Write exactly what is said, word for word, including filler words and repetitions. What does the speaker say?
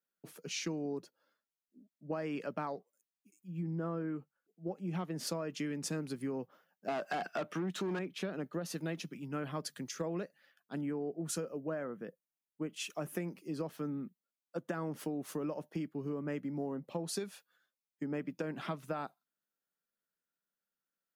assured way about, you know, what you have inside you in terms of your uh, a, a brutal nature, an aggressive nature, but you know how to control it, and you're also aware of it, which I think is often a downfall for a lot of people who are maybe more impulsive, who maybe don't have that